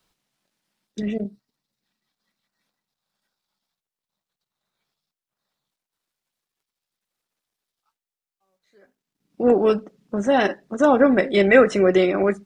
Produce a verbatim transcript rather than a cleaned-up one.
就是我我我在我在澳洲没也没有进过电影院，我